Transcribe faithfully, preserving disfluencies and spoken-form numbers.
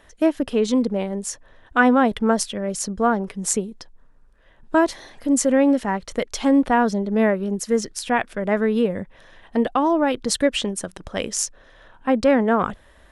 If occasion demands, I might muster a sublime conceit. But, considering the fact that ten thousand Americans visit Stratford every year, and all write descriptions of the place, I dare not.